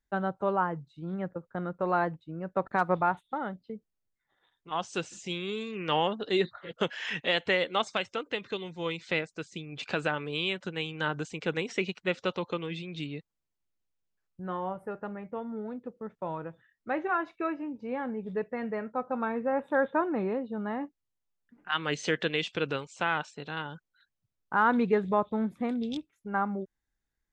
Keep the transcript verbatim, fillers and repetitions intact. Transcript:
ficando atoladinha, tô ficando atoladinha, tocava bastante. Nossa, sim, nossa, eu- é até, nossa, faz tanto tempo que eu não vou em festa assim de casamento, nem nada assim, que eu nem sei o que que deve estar tocando hoje em dia. Nossa, eu também tô muito por fora. Mas eu acho que hoje em dia, amigo, dependendo, toca mais é sertanejo, né? Ah, mas sertanejo pra dançar, será? Ah, amigas botam uns remix na música.